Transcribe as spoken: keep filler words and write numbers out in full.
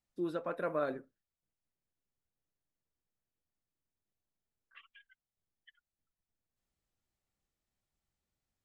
tu usa para trabalho?